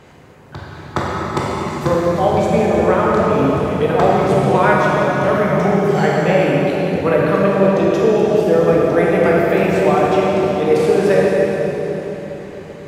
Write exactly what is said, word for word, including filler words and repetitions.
For always being around me and always watching every move I make. When I come in with the tools, they're like right in my face watching. And as soon as I